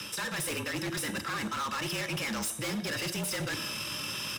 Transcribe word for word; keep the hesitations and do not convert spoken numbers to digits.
Start by saving thirty-three percent with Prime on all body care and candles. Then get a fifteen step...